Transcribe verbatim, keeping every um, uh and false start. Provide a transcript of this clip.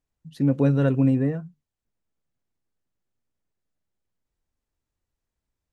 Si me puedes dar alguna idea.